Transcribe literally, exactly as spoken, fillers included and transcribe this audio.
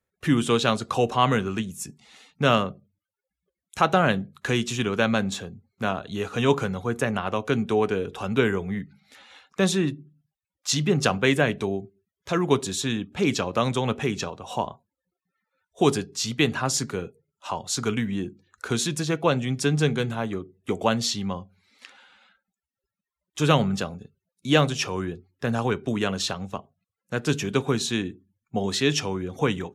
譬如说像是 Cole Palmer 的例子，那他当然可以继续留在曼城，那也很有可能会再拿到更多的团队荣誉。但是即便奖杯再多，他如果只是配角当中的配角的话，或者即便他是个好是个绿叶，可是这些冠军真正跟他有有关系吗？就像我们讲的，一样是球员，但他会有不一样的想法，那这绝对会是某些球员会有